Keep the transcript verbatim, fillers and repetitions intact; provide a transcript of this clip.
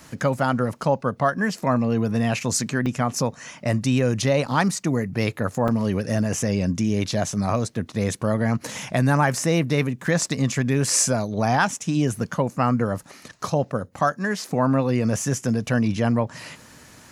the co-founder of Culprit Partners, formerly with the National Security Council and D O J. I'm Stuart Baker, formerly with N S A and D H S, and the host of today's program. And then I've saved David Crist to introduce uh, last. He is the co-founder of Culprit Partners, formerly an assistant attorney general.